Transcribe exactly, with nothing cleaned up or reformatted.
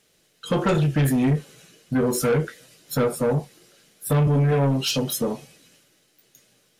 trois place du Pézier, zéro cinq, cinq cents, Saint-Bonnet-en-Champsaur.